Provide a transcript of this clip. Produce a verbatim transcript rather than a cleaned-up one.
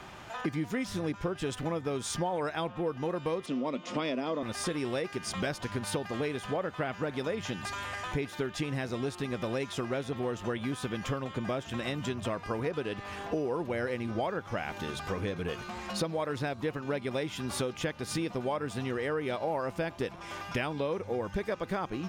If you've recently purchased one of those smaller outboard motorboats and want to try it out on a city lake, it's best to consult the latest watercraft regulations. Page thirteen has a listing of the lakes or reservoirs where use of internal combustion engines are prohibited or where any watercraft is prohibited. Some waters have different regulations, so check to see if the waters in your area are affected. Download or pick up a copy